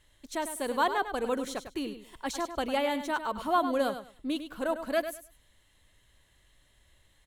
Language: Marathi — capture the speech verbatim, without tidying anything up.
च्या सर्वांना परवडू शकतील अशा पर्यायांच्या अभावामुळं मी खरोखरच